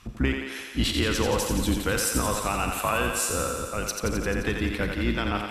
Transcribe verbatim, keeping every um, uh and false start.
Ich eher so aus dem Südwesten, aus Rheinland-Pfalz, äh, als Präsident der D K G, danach